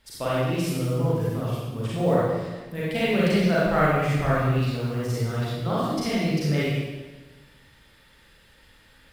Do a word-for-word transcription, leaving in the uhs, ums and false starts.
Spy East of the month, if not much more. Now, Kenny went into that parliamentary party meeting on Wednesday night not intending to make